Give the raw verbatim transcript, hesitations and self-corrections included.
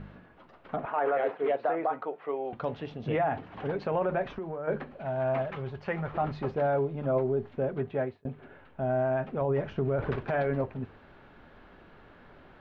at high level through the season. Get that back up through consistency. Yeah, but it's a lot of extra work. Uh, there was a team of fanciers there, you know, with uh, with Jason. Uh, all the extra work of the pairing up and